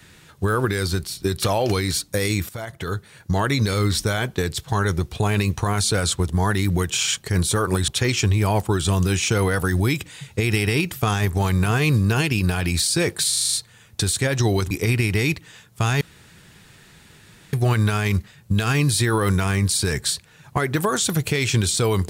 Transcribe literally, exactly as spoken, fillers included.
Wherever it is, it's it's always a factor. Marty knows that. It's part of the planning process with Marty, which can certainly station he offers on this show every week. eight eight eight, five one nine, nine zero nine six to schedule with the eight eight eight, five one nine, nine zero nine six. All right, diversification is so important.